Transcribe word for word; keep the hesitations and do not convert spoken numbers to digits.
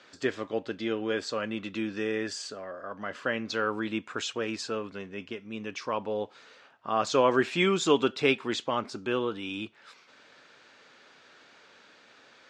it's difficult to deal with, so I need to do this, or, or my friends are really persuasive, and they get me into trouble. Uh, so a refusal to take responsibility